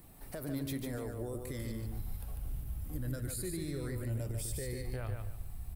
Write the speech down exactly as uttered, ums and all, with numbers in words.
have an engineer working in another city or even another state. Yeah.